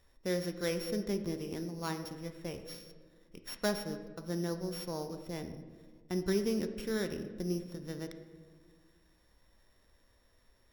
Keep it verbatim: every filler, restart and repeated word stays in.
There is a grace and dignity in the lines of your face, expressive of the noble soul within, and breathing a purity beneath the vivid